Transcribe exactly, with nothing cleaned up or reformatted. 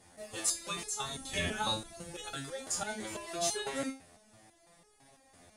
It's playtime, get out. We have a great time with all the children.